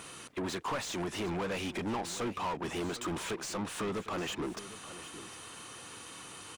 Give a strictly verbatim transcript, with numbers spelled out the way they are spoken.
It was a question with him whether he could not so part with him as to inflict some further punishment.